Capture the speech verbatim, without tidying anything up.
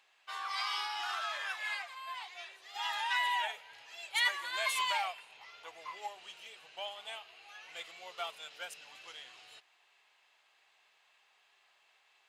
Make it less about the reward we get for balling out, make it more about the investment we put in.